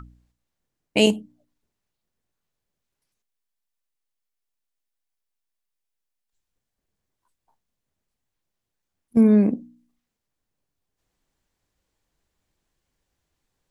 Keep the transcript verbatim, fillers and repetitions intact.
ايه. امم